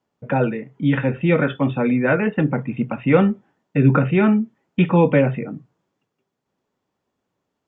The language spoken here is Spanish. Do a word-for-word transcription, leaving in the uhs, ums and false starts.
alcalde y ejerció responsabilidades en participación, educación y cooperación.